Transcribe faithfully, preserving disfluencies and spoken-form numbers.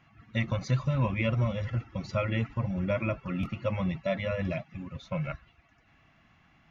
El Consejo de Gobierno es responsable de formular la política monetaria de la Eurozona.